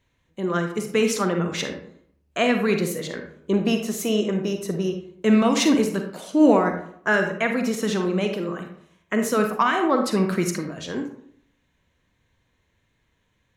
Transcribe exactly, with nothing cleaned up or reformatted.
in life is based on emotion. Every decision in B two C, in B two B, emotion is the core of every decision we make in life. And so if I want to increase conversion,